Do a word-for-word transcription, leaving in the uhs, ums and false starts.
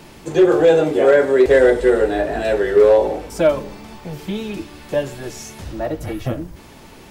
A different rhythm yeah. for every character and, and every role. So he does this meditation